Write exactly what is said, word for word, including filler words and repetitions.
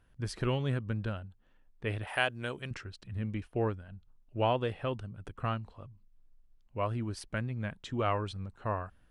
This could only have been done. They had had no interest in him before then, while they held him at the crime club. While he was spending that two hours in the car,